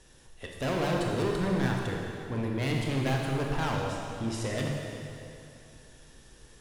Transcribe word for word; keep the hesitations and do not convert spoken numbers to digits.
It fell out a little time after, when the man came back from the palace, he said,